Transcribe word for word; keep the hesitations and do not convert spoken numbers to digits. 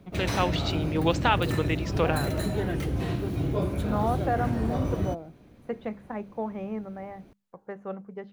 completar os times. Eu gostava de bandeirinha estourada. Nossa, era muito bom. Você tinha que sair correndo, né? A pessoa não podia te